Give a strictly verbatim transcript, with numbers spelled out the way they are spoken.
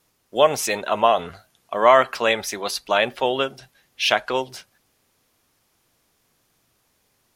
Once in Amman, Arar claims he was blindfolded, shackled,